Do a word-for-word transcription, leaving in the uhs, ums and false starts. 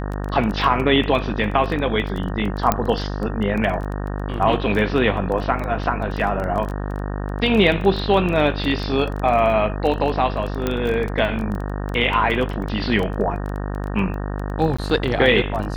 很长的一段时间，到现在为止已经差不多十年了。然后中间是有很多上呃上和下的，然后今年不顺呢，其实呃多多少少是跟 A I 的普及是有关。嗯，哦，是 A I 的关系。